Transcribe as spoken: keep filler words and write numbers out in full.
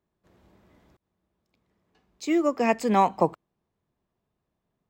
中国初の国